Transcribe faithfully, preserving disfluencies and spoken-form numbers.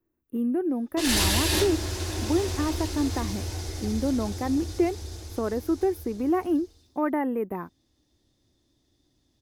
ᱤᱧ ᱫᱚ ᱱᱚᱝᱠᱟᱱ ᱱᱟᱣᱟ ᱠᱮᱠ ᱵᱟᱹᱧ ᱟᱸᱥ ᱟᱠᱟᱱ ᱛᱟᱦᱮᱸ ᱾ ᱤᱧ ᱫᱚ ᱱᱚᱝᱠᱟᱱ ᱢᱤᱫᱴᱟᱝ ᱥᱚᱨᱮᱥ ᱩᱛᱟᱹᱨ ᱥᱤᱵᱤᱞᱟᱜ ᱤᱧ ᱚᱨᱰᱟᱨ ᱞᱮᱫᱟ ᱾